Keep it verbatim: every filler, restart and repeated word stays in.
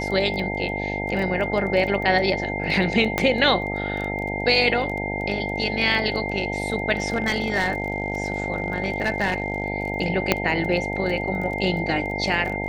sueño, que, que me muero por verlo cada día, o sea, realmente no, pero él tiene algo que su personalidad, su forma de tratar, es lo que tal vez puede como enganchar